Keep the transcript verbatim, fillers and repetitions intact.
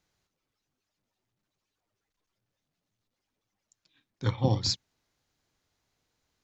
The horse.